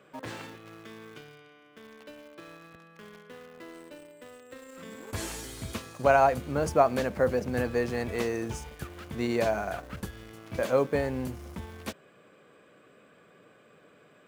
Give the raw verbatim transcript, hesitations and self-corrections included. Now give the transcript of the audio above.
What I like most about Minute Purpose, Minute Vision is the, uh, the open